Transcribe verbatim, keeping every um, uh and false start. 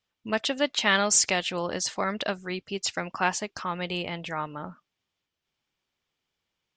Much of the channel's schedule is formed of repeats from classic comedy and drama.